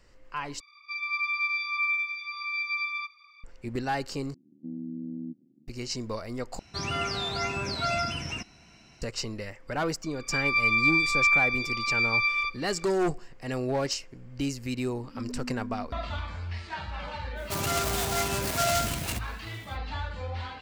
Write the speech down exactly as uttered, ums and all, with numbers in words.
I you'll be liking notification bell and your section there. Without wasting your time and you subscribing to the channel, let's go and then watch this video I'm talking about.